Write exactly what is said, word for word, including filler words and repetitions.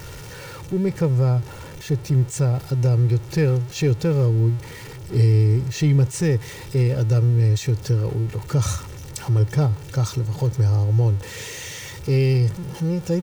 ומקווה שתמצא אדם יותר, שיותר ראוי, שימצא אדם שיותר ראוי לו. כך המלכה, כך לפחות מהארמון. אני